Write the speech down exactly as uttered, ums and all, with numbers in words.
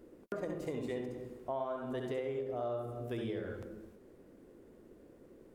contingent on the day of the year.